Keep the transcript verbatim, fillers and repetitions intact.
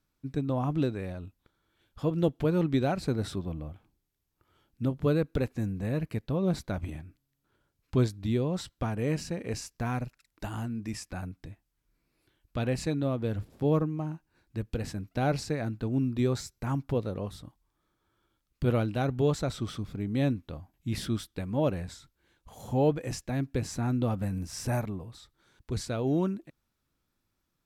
no hable de él. Job no puede olvidarse de su dolor. No puede pretender que todo está bien, pues Dios parece estar tan distante. Parece no haber forma de presentarse ante un Dios tan poderoso. Pero al dar voz a su sufrimiento y sus temores, Job está empezando a vencerlos, pues aún